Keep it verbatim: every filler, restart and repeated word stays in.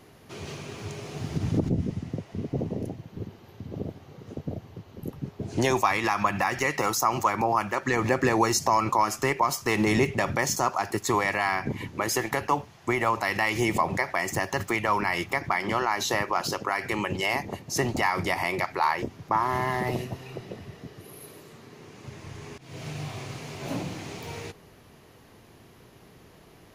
Như vậy là mình đã giới thiệu xong về mô hình W W E Stone Cold Steve Austin Elite The Best of Attitude Era. Mình xin kết thúc video tại đây. Hy vọng các bạn sẽ thích video này. Các bạn nhớ like, share và subscribe kênh mình nhé. Xin chào và hẹn gặp lại. Bye.